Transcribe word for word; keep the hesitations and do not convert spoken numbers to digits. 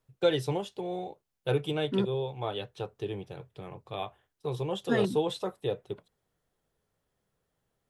しっかりその人もやる気ないけうん。ど、まあやっちゃってるみたいなことなのか、その、その人はい。がそうしたくてやってる